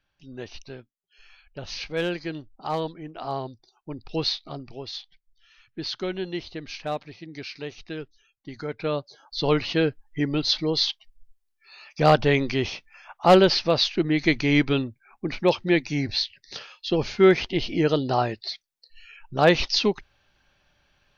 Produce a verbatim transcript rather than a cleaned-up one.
Nächte, das Schwelgen Arm in Arm und Brust an Brust. Missgönne nicht dem sterblichen Geschlechte die Götter solche Himmelslust? Ja, denk ich, alles, was du mir gegeben und noch mir gibst, so fürcht ich ihren Neid. Leicht zuckt